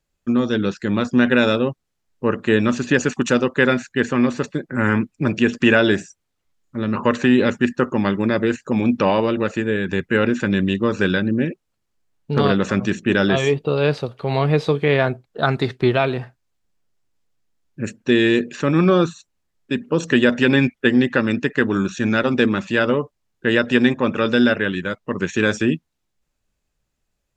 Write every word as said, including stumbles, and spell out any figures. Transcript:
uno de los que más me ha agradado, porque no sé si has escuchado que eran, que son los soste- am, antiespirales. A lo mejor sí has visto como alguna vez como un top o algo así de, de peores enemigos del anime sobre No, los no, no he antiespirales. visto de eso. ¿Cómo es eso que an- antiespirales? Este, son unos tipos que ya tienen técnicamente que evolucionaron demasiado, que ya tienen control de la realidad, por decir así.